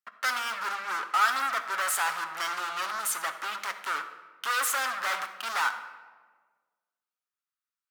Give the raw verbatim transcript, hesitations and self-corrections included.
ಹತ್ತನೇ ಗುರುವು ಆನಂದಪುರ ಸಾಹಿಬ್ನಲ್ಲಿ ನಿರ್ಮಿಸಿದ ಪೀಠಕ್ಕೆ ಕೇಸರ್ ಗಢ್ ಕಿಲಾ